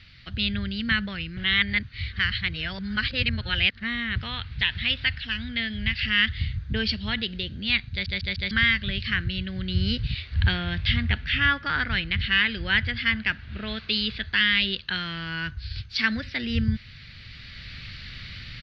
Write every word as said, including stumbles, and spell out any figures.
เมนูนี้มาบ่อยมากนะคะเดี๋ยวมาเทเดมบอกเลสก็จัดให้สักครั้งหนึ่งนะคะโดยเฉพาะเด็กๆเนี่ยจะจะจะจะมากเลยค่ะเมนูนี้เอ่อทานกับข้าวก็อร่อยนะคะหรือว่าจะทานกับโรตีสไตล์เอ่อชามุสลิม